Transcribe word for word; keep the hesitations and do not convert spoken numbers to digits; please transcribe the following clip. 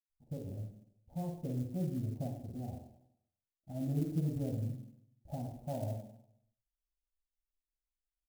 Paul said, he said you across the block. I made it to the building, past Paul.